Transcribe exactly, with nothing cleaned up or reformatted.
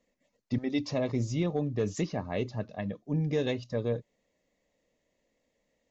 Die Militarisierung der Sicherheit hat eine ungerechtere